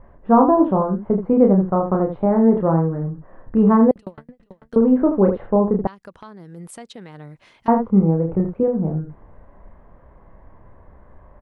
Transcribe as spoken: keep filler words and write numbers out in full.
Jean Valjean had seated himself on a chair in the drawing-room, behind the door, the leaf of which folded back upon him in such a manner as to nearly conceal him.